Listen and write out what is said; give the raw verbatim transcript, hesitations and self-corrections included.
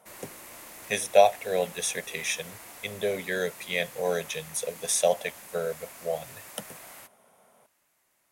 His doctoral dissertation, Indo-European Origins of the Celtic Verb one.